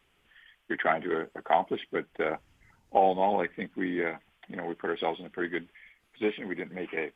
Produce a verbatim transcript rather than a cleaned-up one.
you're trying to uh, accomplish. But uh, all in all, I think we, uh, you know, we put ourselves in a pretty good position. We didn't make a